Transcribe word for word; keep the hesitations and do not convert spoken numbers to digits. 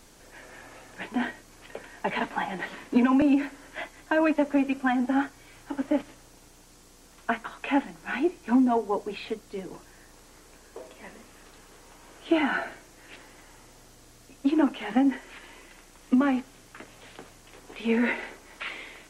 Brenda, I got a plan. You know me. I always have crazy plans, huh? How about this? I call Kevin, right? He'll know what we should do. Kevin? Yeah. You know Kevin. My dear